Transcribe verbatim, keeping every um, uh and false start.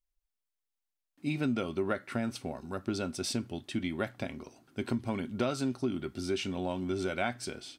Even though the rect transform represents a simple two D rectangle, the component does include a position along the z-axis,